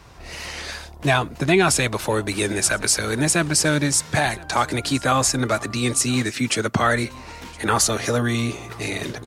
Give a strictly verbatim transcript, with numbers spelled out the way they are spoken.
Now, the thing I'll say before we begin this episode, and this episode is packed, talking to Keith Ellison about the D N C, the future of the party, and also Hillary and